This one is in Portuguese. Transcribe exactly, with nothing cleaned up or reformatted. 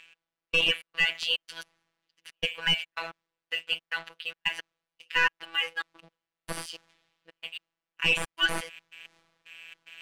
meio furadinho, você vê como é que tá o ele tem que estar um pouquinho mais complicado, mas não muito, né? Aí se você